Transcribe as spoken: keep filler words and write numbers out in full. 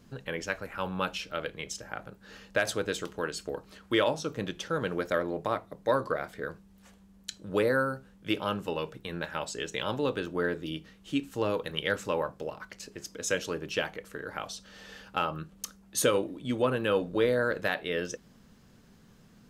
and exactly how much of it needs to happen. That's what this report is for. We also can determine with our little bar, bar graph here where the envelope in the house is. The envelope is where the heat flow and the airflow are blocked. It's essentially the jacket for your house. Um, so you want to know where that is.